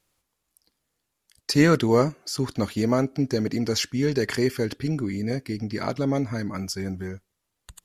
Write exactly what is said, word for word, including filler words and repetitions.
Theodor sucht noch jemanden, der mit ihm das Spiel der Krefeld Pinguine gegen die Adler Mannheim ansehen will.